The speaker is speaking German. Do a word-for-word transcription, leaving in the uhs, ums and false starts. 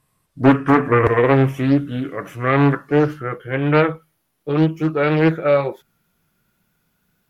Bitte bewahren Sie die Arzneimittel für Kinder unzugänglich auf.